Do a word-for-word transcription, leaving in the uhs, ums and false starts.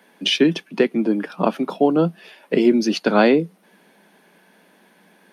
Schild bedeckenden Grafenkrone erheben sich drei